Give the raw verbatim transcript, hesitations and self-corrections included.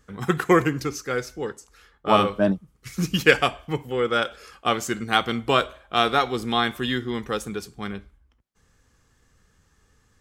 according to Sky Sports. One of many. Uh, yeah, before that obviously didn't happen. But uh, that was mine. For you, who impressed and disappointed?